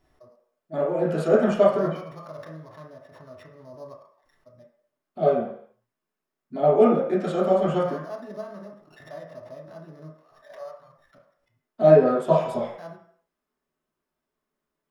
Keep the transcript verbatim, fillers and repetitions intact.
انا بقول انت ساعتها مش هتعرف انا تعمل. برضه بفكر اكلم محامي اساسا اشوف الموضوع ده. ايوه، ما انا بقول لك انت ساعتها اصلا مش هتعرف تعمل. قبل بقى ما نطلع ساعتها فاهم، قبل ما نطلع. ايوه صح صح.